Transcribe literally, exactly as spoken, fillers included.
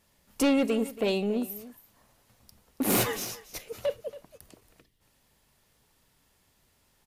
do these things.